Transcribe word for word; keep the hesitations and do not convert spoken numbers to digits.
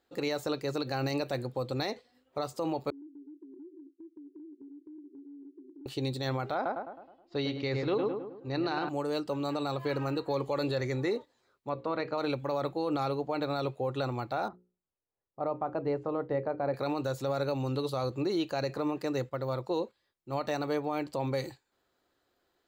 క్రియాశీల కేసులు గణనీయంగా తగ్గిపోతున్నాయి. ప్రస్తుతం ముప్పై క్షీణించినాయి అన్నమాట. సో ఈ కేసులు నిన్న మూడు వేల తొమ్మిది వందల నలభై ఏడు మంది కోలుకోవడం జరిగింది. మొత్తం రికవరీలు ఇప్పటి వరకు నాలుగు పాయింట్ ఇరవై నాలుగు కోట్లు అనమాట. మరోపక్క దేశంలో టీకా కార్యక్రమం దశల వారీగా ముందుకు సాగుతుంది. ఈ కార్యక్రమం కింద ఇప్పటి వరకు నూట ఎనభై పాయింట్ తొంభై